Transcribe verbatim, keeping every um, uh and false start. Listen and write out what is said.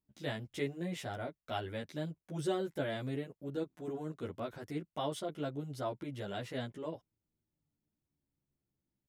तल्यान चेन्नय शाराक कालव्यातल्यान पुझाल तळ्यामेरेन उदक पुरवण करपाखातीर पावसाक लागून जावपी जलाशयांतलो